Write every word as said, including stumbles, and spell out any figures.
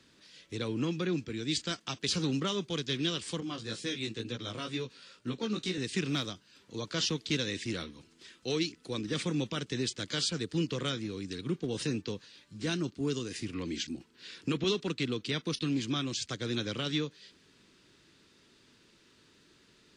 Era un hombre, un periodista, apesadumbrado por determinadas formas de hacer y entender la radio, lo cual no quiere decir nada, o acaso quiera decir algo. Hoy, cuando ya formo parte de esta casa, de Punto Radio y del Grupo Vocento, ya no puedo decir lo mismo. No puedo porque lo que ha puesto en mis manos esta cadena de radio